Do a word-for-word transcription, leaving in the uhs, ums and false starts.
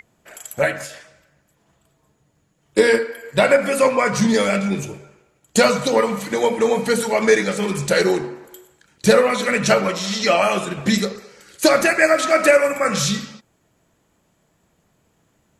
Right. Eh, that the person who junior and so. Tell us what they want they want face of America so it's Tyrone. Tyrone is gonna jump what she house the bigger. So tell me I'm gonna Tyrone man she.